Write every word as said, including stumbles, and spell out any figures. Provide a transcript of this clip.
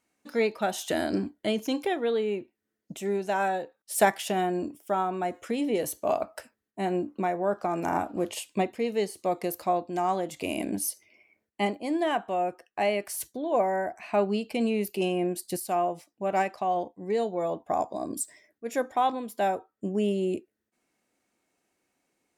Great question. I think I really drew that section from my previous book and my work on that, which my previous book is called Knowledge Games. And in that book, I explore how we can use games to solve what I call real-world problems, which are problems that we